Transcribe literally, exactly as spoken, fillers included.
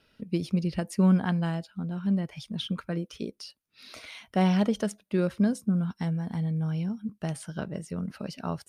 wie ich Meditationen anleite und auch in der technischen Qualität. Daher hatte ich das Bedürfnis, nur noch einmal eine neue und bessere Version für euch aufzunehmen.